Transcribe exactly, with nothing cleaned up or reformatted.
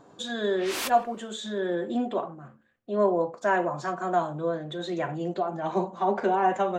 是要不就是英短嘛，因为我在网上看到很多人就是养英短，然后好可爱，它们